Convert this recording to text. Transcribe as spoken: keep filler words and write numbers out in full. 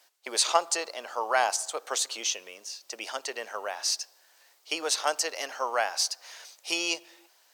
He was hunted and harassed. That's what persecution means, to be hunted and harassed. He was hunted and harassed. He